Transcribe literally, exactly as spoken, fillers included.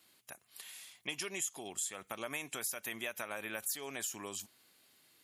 Nei giorni scorsi al Parlamento è stata inviata la relazione sullo svolgimento